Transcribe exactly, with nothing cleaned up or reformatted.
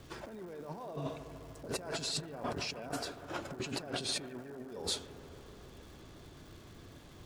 Anyway, the hub attaches to the outer shaft, which attaches to the rear wheels.